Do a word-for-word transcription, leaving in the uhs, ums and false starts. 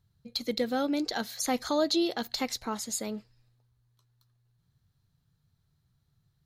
to the development of psychology of text processing.